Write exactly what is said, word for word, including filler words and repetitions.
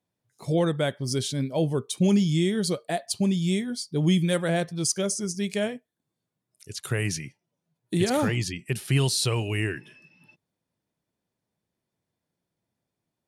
quarterback position in over twenty years or at twenty years that we've never had to discuss this, D K? It's crazy. It's yeah. crazy. It feels so weird.